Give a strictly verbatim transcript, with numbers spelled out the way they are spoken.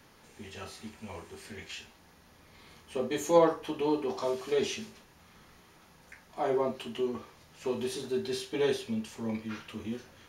we just ignore the fraction. So before to do the calculation, I want to do, so this is the displacement from here to here.